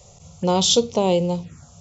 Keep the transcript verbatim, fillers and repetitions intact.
наша тайна